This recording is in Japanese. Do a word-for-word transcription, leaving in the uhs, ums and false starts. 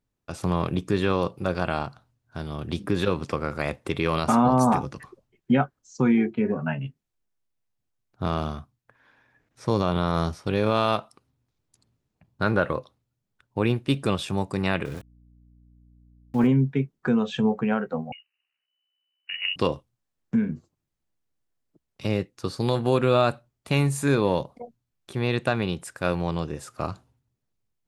その陸上だから、あの、陸上部とかがやってるようなスポーツってああ、こと。いや、そういう系ではないね。ああ、そうだな。それは、なんだろう。オリンピックの種目にあるオリンピックの種目にあると思と、う。うん。えーっと、そのボールは点数を決めるために使うものですか？